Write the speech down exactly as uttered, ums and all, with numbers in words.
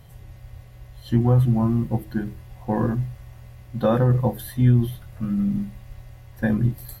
She was one of the Horde, daughter of Zeus and Themis.